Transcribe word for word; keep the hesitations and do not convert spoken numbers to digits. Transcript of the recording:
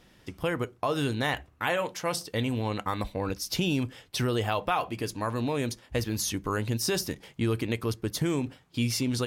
player, but other than that, I don't trust anyone on the Hornets team to really help out because Marvin Williams has been super inconsistent. You look at Nicholas Batum, he seems like